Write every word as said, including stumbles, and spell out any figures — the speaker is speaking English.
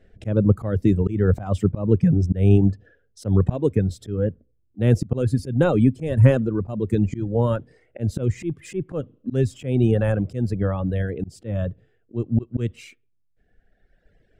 Kevin McCarthy, the leader of House Republicans, named some Republicans to it. Nancy Pelosi said, no, you can't have the Republicans you want. And so she she put Liz Cheney and Adam Kinzinger on there instead, w- w- which